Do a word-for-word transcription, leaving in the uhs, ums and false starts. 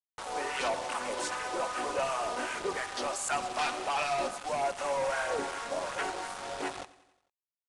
With your pockets full of Buddha, you get yourself five dollars worth away.